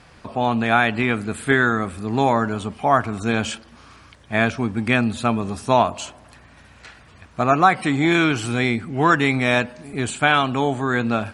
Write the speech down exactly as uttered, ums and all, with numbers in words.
upon the idea of the fear of the Lord as a part of this as we begin some of the thoughts. But I'd like to use the wording that is found over in the